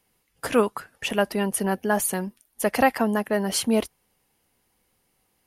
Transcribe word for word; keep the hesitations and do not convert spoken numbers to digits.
Kruk, przelatujący nad lasem, zakrakał nagle na śmierć